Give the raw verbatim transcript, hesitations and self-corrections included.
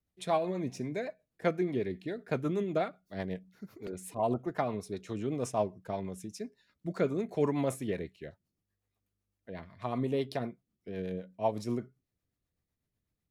Çalman için de kadın gerekiyor. Kadının da yani e, sağlıklı kalması ve çocuğun da sağlıklı kalması için bu kadının korunması gerekiyor. Yani hamileyken e, avcılık